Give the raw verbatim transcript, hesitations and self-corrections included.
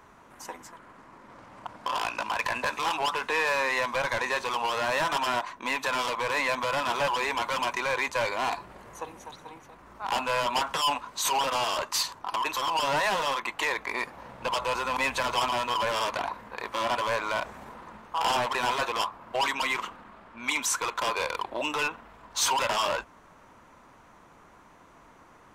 சரிங்க சார். இந்த மாதிரி கண்டென்ட்லாம் போட்டுட்டு என் பேரை கடைசியாக சொல்லும் போதாயா நம்ம மீம் சேனலில் பேர் என் பேரை நல்லா போய் மக்கள் மத்தியில் ரீச் ஆகும். சரிங்க சார் சரிங்க சார். அந்த மற்றும் சூழராஜ் அப்படின்னு சொல்லும் போதாயா அதில் ஒரு கிக்கே இருக்கு. இந்த பத்து வருஷத்துக்கு மீம் சேனல் தொடங்க வந்து ஒரு பயம் பார்த்தேன். இப்போ வேற அந்த பயம் இல்லை. இப்படி நல்லா சொல்லுவான். போலி மயிர் மீம்ஸ்களுக்காக உங்கள் சூழராஜ்.